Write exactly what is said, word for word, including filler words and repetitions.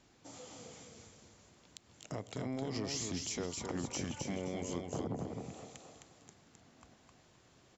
а ты можешь сейчас включить музыку